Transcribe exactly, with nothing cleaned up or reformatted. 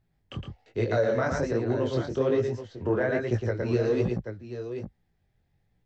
Eh, además, hay algunos sectores rurales que hasta el día de hoy, hasta el día de hoy